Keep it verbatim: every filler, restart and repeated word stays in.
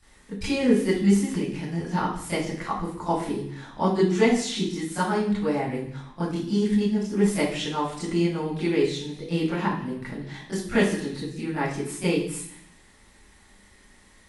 It appears that Missus Lincoln has upset a cup of coffee on the dress she designed wearing on the evening of the reception after the inauguration of Abraham Lincoln as President of the United States.